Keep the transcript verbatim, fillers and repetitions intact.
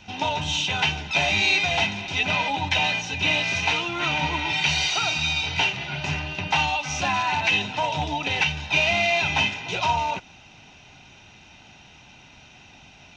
Motion, baby, you know that's against the rules. Huh. All side and hold it, yeah, you all.